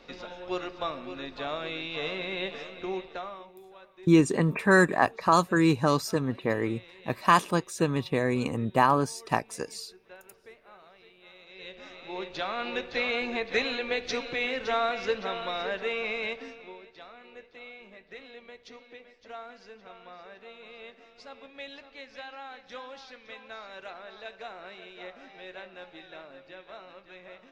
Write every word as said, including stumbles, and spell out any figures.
He is interred at Calvary Hill Cemetery, a Catholic cemetery in Dallas, Texas.